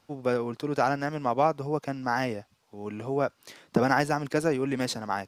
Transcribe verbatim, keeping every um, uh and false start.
وقلت له تعالى نعمل مع بعض، هو كان معايا، واللي هو طب انا عايز اعمل كذا، يقول لي ماشي انا معاك.